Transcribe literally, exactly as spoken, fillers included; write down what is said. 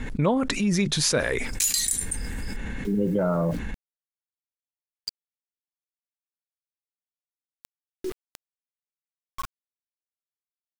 Not easy to say. Here we go.